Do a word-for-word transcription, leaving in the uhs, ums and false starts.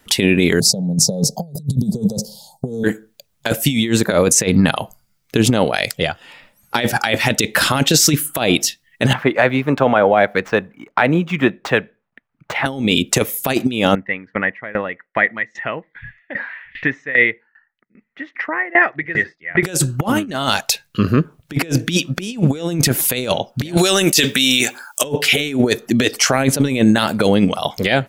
opportunity or someone says, oh, I think you'd be good at this. Where a few years ago, I would say, no, there's no way. Yeah. I've, I've had to consciously fight. And I've, I've even told my wife, I said, I need you to, to tell me, to fight me on things when I try to like fight myself to say, just try it out because, yeah. because why not? Mm-hmm. Because be, be willing to fail, be willing to be okay with, with trying something and not going well. Yeah.